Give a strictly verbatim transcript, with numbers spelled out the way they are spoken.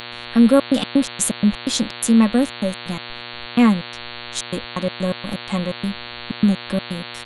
I'm growing anxious and impatient to see my birthplace again, and, she added low and tenderly, one that's grave.